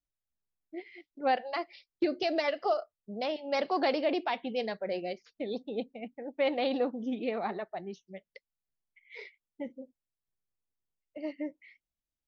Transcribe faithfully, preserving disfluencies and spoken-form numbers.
वरना क्योंकि मेरे को, नहीं मेरे को घड़ी घड़ी पार्टी देना पड़ेगा इसके लिए। मैं नहीं लूंगी ये वाला पनिशमेंट।